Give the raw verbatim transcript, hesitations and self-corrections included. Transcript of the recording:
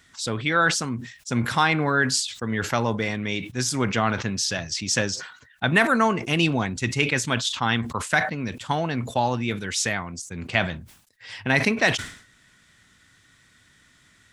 So here are some, some kind words from your fellow bandmate. This is what Jonathan says. He says, I've never known anyone to take as much time perfecting the tone and quality of their sounds than Kevin. And I think that